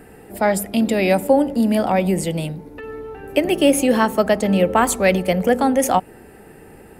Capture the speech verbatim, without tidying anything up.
First, enter your phone, email or username. In the case you have forgotten your password, you can click on this option